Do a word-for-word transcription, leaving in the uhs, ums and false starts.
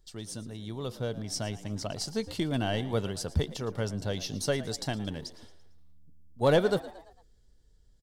recently, you will have heard me say things like, so the Q and A, whether it's a picture or a presentation, say there's ten minutes. Whatever the